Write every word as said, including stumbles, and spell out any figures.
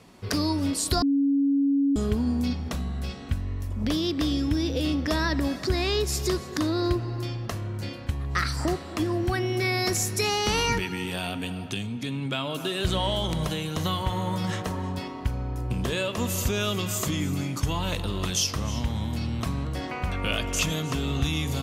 Going slow, baby, we ain't got no place to go. I hope you understand. Baby, I've been thinking about this all day long. Never felt a feeling quite less strong. I can't believe I